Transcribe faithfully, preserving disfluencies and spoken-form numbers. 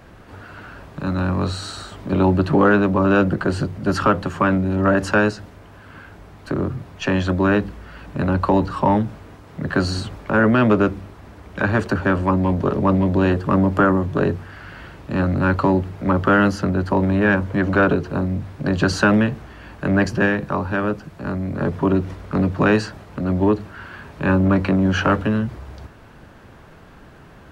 And I was a little bit worried about that because it, it's hard to find the right size to change the blade. And I called home because I remember that I have to have one more, one more blade, one more pair of blade. And I called my parents and they told me, yeah, you've got it. And they just sent me. And next day I'll have it. And I put it on a place, in a boot, and make a new sharpener.